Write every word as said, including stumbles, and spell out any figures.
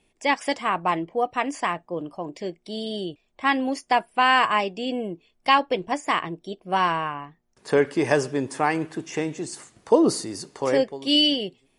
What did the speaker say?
จากสถาบันพัวพันธ์สากลของเทอร์กีท่านมุสตัฟาไอดินกล่าวเป็นภาษาอังกฤษว่า Turkey has been trying to change its policies เทอร์กี